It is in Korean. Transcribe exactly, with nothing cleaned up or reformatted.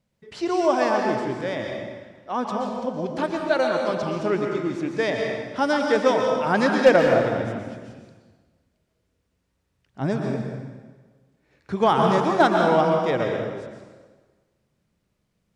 피로해하고 있을 때, 아, 저 더 못하겠다라는 어떤 정서를 느끼고 있을 때 하나님께서 안 해도 되라고 말씀하셨어요. 안 해도 돼. 그거 안 해도 난 너와 함께라고.